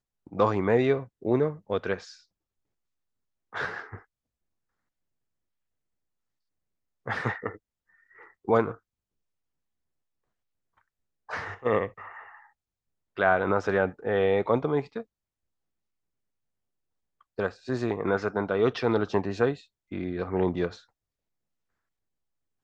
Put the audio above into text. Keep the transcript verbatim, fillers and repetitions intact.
¿Dos y medio? ¿Uno o tres? Bueno, claro, no sería. Eh, ¿cuánto me dijiste? Tres. Sí, sí, en el setenta y ocho, en el ochenta y seis y dos mil veintidós.